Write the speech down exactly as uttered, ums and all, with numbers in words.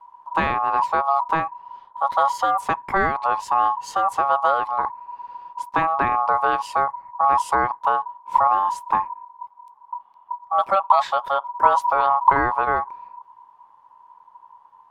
nella sua vita e che senza accorgersene, senza vederlo, sta andando verso una sorta foresta. Mi colpisce che questo improvero